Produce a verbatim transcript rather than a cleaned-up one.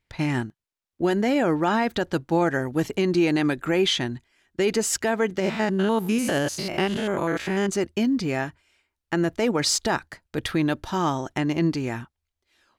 Pan. When they arrived at the border with Indian immigration, they discovered they had no visas to enter or transit India and that they were stuck between Nepal and India.